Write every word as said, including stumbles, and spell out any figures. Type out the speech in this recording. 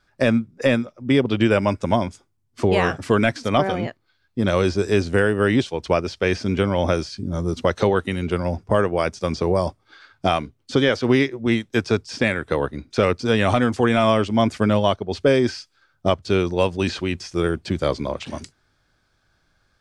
and and be able to do that month to month for yeah, for next to nothing. Brilliant. You know, is is very, very useful. It's why the space in general has, you know, that's why co-working in general, part of why it's done so well. Um, so yeah, so we, we, it's a standard co-working. So it's, you know, one hundred forty-nine dollars a month for no lockable space, up to lovely suites that are two thousand dollars a month.